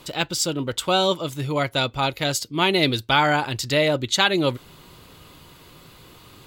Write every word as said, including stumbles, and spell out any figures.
To episode number twelve of the Who Art Thou podcast. My name is Barra, and today I'll be chatting over